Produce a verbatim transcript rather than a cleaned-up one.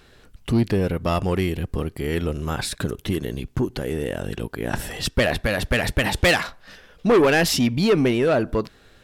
Twitter va a morir porque Elon Musk no tiene ni puta idea de lo que hace. Espera, espera, espera, espera, espera. Muy buenas y bienvenido al podcast.